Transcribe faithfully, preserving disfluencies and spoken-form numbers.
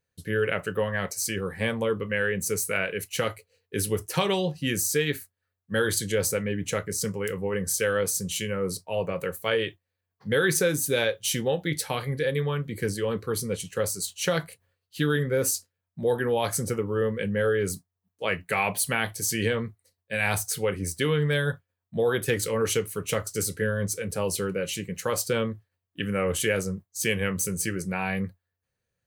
disappeared after going out to see her handler, but Mary insists that if Chuck is with Tuttle, he is safe. Mary suggests that maybe Chuck is simply avoiding Sarah since she knows all about their fight. Mary says that she won't be talking to anyone because the only person that she trusts is Chuck. Hearing this, Morgan walks into the room and Mary is like gobsmacked to see him and asks what he's doing there. Morgan takes ownership for Chuck's disappearance and tells her that she can trust him, even though she hasn't seen him since he was nine.